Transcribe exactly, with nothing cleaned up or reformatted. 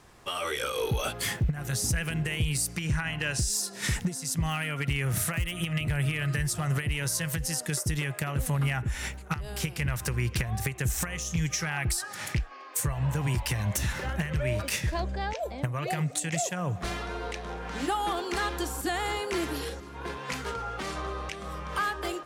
Mario. Another seven days behind us. This is Mario with you. Friday evening are here on Dance One Radio, San Francisco Studio, California. I'm kicking off the weekend with the fresh new tracks from the weekend and week. Coco and, and welcome to the show. No, I'm not the same nigga.